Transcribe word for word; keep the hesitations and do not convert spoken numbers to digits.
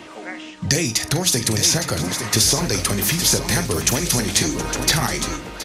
Date Thursday twenty-second to Sunday twenty-fifth September twenty twenty-two. Time